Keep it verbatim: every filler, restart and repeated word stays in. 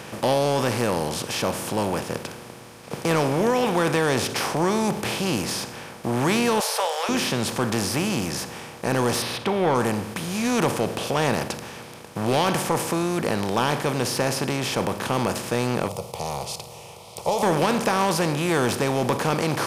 all the hills shall flow with it. In a world where there is true peace, real solutions for disease, and a restored and beautiful planet, want for food and lack of necessities shall become a thing of the past. Over one thousand years, they will become increasingly